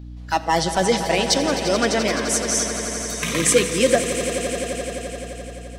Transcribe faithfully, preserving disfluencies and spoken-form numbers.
capaz de fazer frente a uma gama de ameaças. Em seguida,